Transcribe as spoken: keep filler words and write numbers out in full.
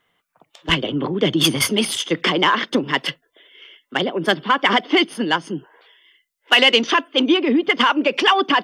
Weil dein Bruder dieses Miststück keine Achtung hat. Weil er unseren Vater hat filzen lassen. Weil er den Schatz, den wir gehütet haben, geklaut hat.